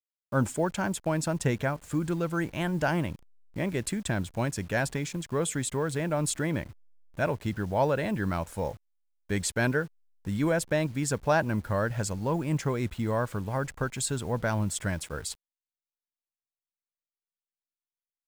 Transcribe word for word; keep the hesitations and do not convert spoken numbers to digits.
Earn four times points on takeout, food delivery, and dining. And get two times points at gas stations, grocery stores, and on streaming. That'll keep your wallet and your mouth full. Big spender? The U S Bank Visa Platinum Card has a low intro A P R for large purchases or balance transfers.